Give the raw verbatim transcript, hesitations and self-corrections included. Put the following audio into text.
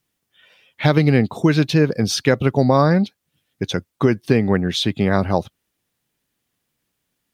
Having an inquisitive and skeptical mind, it's a good thing when you're seeking out health.